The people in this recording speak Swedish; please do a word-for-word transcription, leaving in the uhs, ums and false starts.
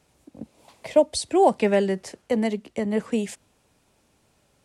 kroppsspråk är väldigt energi